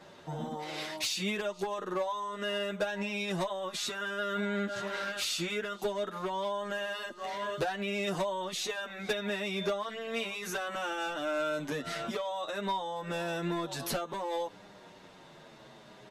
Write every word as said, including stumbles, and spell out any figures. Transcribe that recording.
شیر قرآن بنی هاشم، شیر قرآن بنی هاشم به میدان میزند یا امام مجتبی.